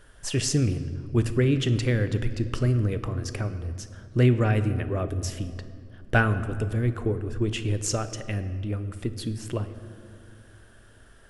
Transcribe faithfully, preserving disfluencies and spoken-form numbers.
Mister Simeon, with rage and terror depicted plainly upon his countenance, lay writhing at Robin's feet, bound with the very cord with which he had sought to end young Fitzooth's life.